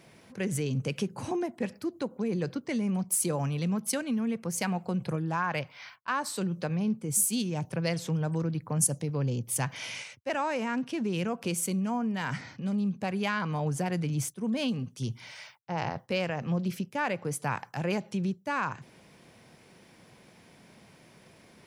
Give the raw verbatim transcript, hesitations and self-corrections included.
presente che come per tutto quello, tutte le emozioni, le emozioni noi le possiamo controllare assolutamente sì attraverso un lavoro di consapevolezza, però è anche vero che se non, non impariamo a usare degli strumenti eh, per modificare questa reattività